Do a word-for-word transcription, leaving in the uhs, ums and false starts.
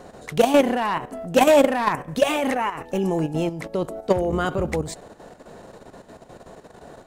¡Guerra! ¡Guerra! ¡Guerra! El movimiento toma proporciones